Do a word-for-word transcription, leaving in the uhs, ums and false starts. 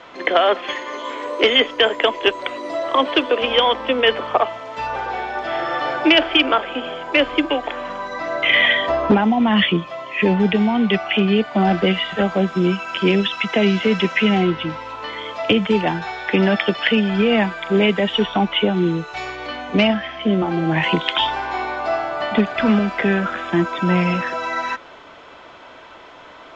grâce. Et j'espère qu'en te, en te priant, tu m'aideras. Merci Marie, merci beaucoup. Maman Marie, je vous demande de prier pour ma belle-sœur Rosemée qui est hospitalisée depuis lundi. Aidez-la, que notre prière l'aide à se sentir mieux. Merci Maman Marie. De tout mon cœur, Sainte Mère,